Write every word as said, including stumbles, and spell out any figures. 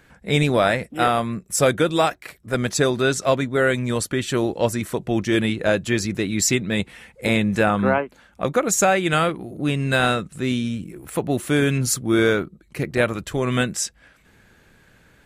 Anyway, yeah. um, so good luck, the Matildas. I'll be wearing your special Aussie football journey, uh, jersey that you sent me. And um, Great. I've got to say, you know, when uh, the Football Ferns were kicked out of the tournament,